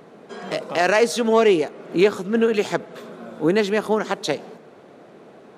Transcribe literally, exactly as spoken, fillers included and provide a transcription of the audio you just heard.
رئيس جمهورية ياخذ منه اللي يحب وينجم ياخذ حتى شيء.